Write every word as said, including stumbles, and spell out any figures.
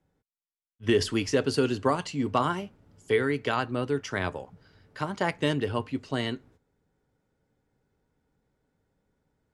This week's episode is brought to you by Fairy Godmother Travel. Contact them to help you plan